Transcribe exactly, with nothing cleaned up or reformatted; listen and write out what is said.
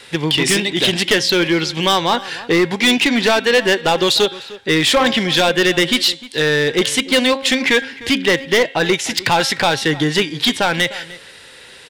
Bu, bugün ikinci kez söylüyoruz bunu ama e, bugünkü mücadelede, daha doğrusu e, şu anki mücadelede hiç e, eksik yanı yok. Çünkü Piglet'le Alexic karşı karşıya gelecek. İki tane